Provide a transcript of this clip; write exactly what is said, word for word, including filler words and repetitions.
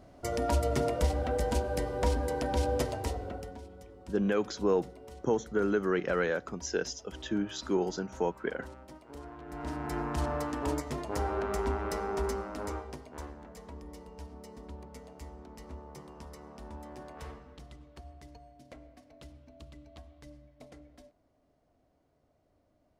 The Nokesville Postal Delivery area consists of two schools in Fauquier.